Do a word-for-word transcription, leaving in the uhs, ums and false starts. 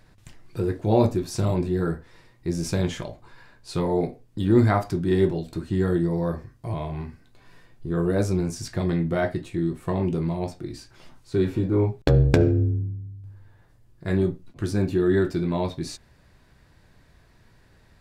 But the quality of sound here is essential. So you have to be able to hear your um, your resonances coming back at you from the mouthpiece. So if you do and you present your ear to the mouthpiece,